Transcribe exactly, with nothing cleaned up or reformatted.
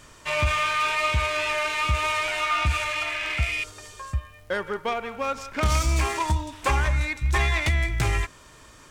Everybody was kung fu fighting.